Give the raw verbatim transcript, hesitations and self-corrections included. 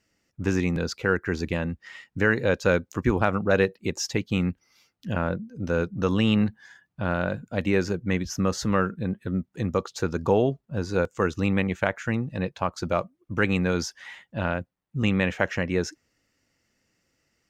visiting those characters again. Very, uh, to, for people who haven't read it, it's taking uh, the the lean uh, ideas that maybe it's the most similar in, in, in books to The Goal as uh, far as lean manufacturing, and it talks about bringing those uh, lean manufacturing ideas